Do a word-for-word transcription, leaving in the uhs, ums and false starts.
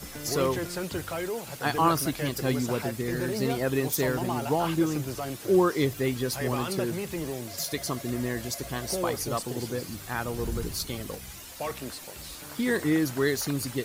So, I honestly can't tell you whether there's any evidence there of any wrongdoing, or if they just wanted to stick something in there just to kind of spice it up a little bit and add a little bit of scandal. Here is where it seems to get